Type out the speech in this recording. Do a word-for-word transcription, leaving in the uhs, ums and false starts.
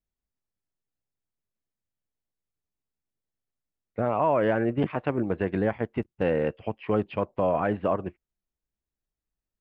اه يعني دي حسب المزاج، اللي هي حته آه، تحط شويه شطه، عايز قرن